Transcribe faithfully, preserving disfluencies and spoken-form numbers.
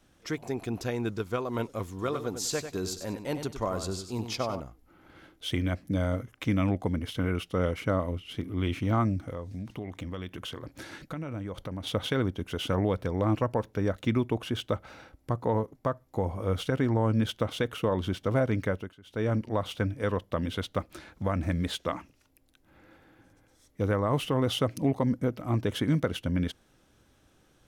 Trickton contained the development of relevant sectors and enterprises in China. Siinä Kiinan ulkoministerin edustaja Xiao Lijiang tulkin välityksellä. Kanadan johtamassa selvityksessä luetellaan raportteja kidutuksista, pako, pakkosteriloinnista, seksuaalisista väärinkäytöksistä ja lasten erottamisesta vanhemmistaan. Ja täällä Australiassa ulko, anteeksi, ympäristöministeri